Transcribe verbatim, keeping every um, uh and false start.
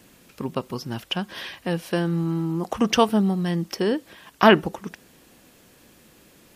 próba poznawcza, w kluczowe momenty albo kluczowe